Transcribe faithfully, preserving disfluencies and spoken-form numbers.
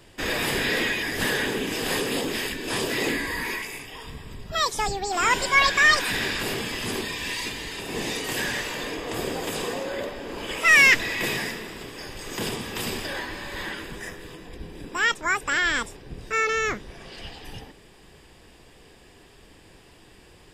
Make sure you reload before it bites. Ah! That was bad.